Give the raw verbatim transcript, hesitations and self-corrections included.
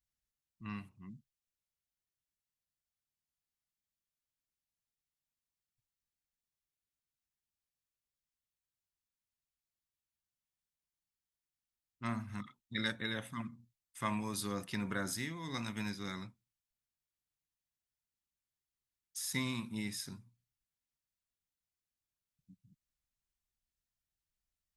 Uhum. Aham. Ele é, ele é fam- famoso aqui no Brasil ou lá na Venezuela? Sim, isso.